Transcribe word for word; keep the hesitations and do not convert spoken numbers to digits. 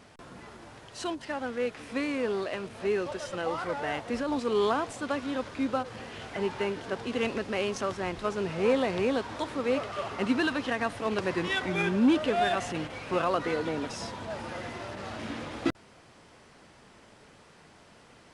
Soms gaat een week veel en veel te snel voorbij. Het is al onze laatste dag hier op Cuba en ik denk dat iedereen het met mij eens zal zijn. Het was een hele, hele toffe week en die willen we graag afronden met een unieke verrassing voor alle deelnemers.